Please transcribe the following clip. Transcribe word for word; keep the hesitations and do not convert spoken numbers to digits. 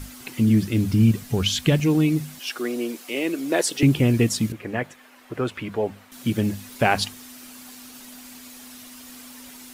And use Indeed for scheduling, screening, and messaging candidates so you can connect with those people even faster.